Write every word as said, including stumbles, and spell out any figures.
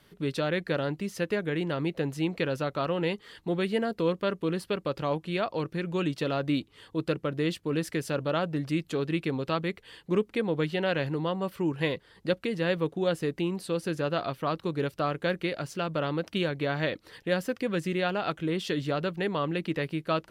बेचारे करांती सत्यागढ़ी नामी तंजीम के रजाकारों ने मुबैना तौर पर पुलिस पर पथराव किया और फिर गोली चला दी। उत्तर प्रदेश पुलिस के सरबराह दिलजीत चौधरी के मुताबिक ग्रुप के मुबैना रहनुमा मफरूर हैं, जबकि जाए वकुआ से तीन सौ से ज्यादा अफराद को गिरफ्तार करके असला बरामद किया गया है। रियासत के वजीर आला अखिलेश यादव ने मामले की तहकीकात